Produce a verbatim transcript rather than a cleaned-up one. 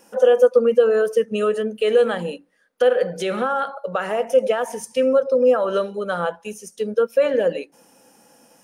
कचऱ्याचं तुम्ही जर व्यवस्थित नियोजन केलं नाही तर जेव्हा बाहेरच्या ज्या सिस्टीमवर तुम्ही अवलंबून आहात ती सिस्टीम जर फेल झाली